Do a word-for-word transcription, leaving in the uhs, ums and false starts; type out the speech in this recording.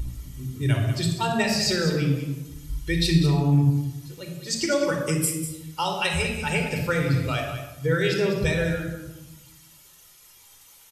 you know, just unnecessarily bitch and moan. Like, just get over it. It's, I'll, I hate, I hate the phrase, but there is no better